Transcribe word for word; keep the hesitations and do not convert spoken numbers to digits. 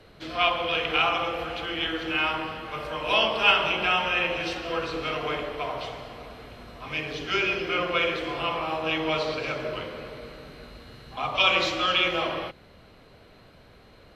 Probably out of it for two years now, but for a long time he dominated his sport as a middleweight boxer. I mean, as good in the middleweight as Muhammad Ali was as a heavyweight. My buddy's thirty and oh.